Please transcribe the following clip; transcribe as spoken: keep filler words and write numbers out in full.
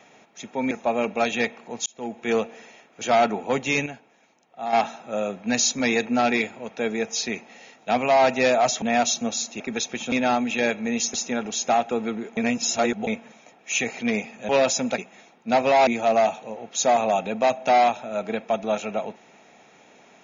Připomněl, Pavel Blažek odstoupil v řádu hodin a dnes jsme jednali o té věci na vládě a jsou nejasnosti. Bezpečnosti nám, že ministerství radu státu byly všechny. Volal jsem taky na vládě, obsáhlá debata, kde padla řada otázek.